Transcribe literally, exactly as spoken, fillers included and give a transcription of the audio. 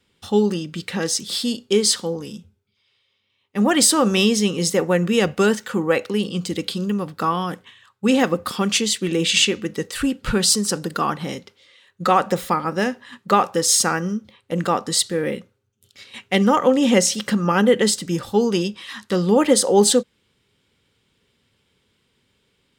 holy because he is holy. And what is so amazing is that when we are birthed correctly into the kingdom of God, we have a conscious relationship with the three persons of the Godhead, God the Father, God the Son, and God the Spirit. And not only has he commanded us to be holy, the Lord has also